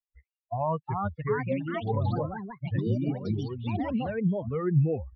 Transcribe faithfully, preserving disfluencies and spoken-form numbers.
All to prepare you for what? Learn more. Learn more.